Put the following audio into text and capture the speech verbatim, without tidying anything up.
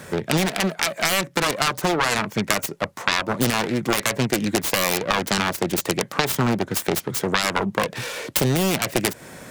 I mean, and I, I, but I, I'll tell you why I don't think that's a problem. You know, like, I think that you could say, oh, journalists, they just take it personally because Facebook's a rival. But to me, I think if